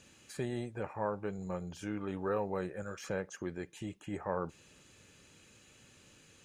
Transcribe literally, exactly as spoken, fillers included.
C. The Harbin-Manzhouli Railway intersects with the Kiki Harbin.